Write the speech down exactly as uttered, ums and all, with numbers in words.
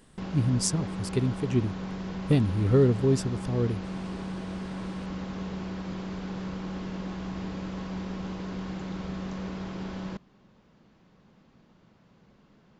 He himself was getting fidgety. Then he heard a voice of authority.